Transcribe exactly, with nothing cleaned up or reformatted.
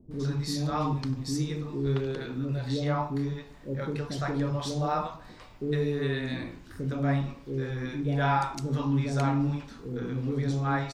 o tradicional, o conhecido, uh, na região, que é aquele que está aqui ao nosso lado, uh, que também uh, irá valorizar muito, uh, uma vez mais,